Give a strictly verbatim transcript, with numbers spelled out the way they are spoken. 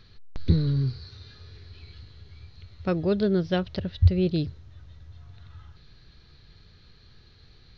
погода на завтра в Твери.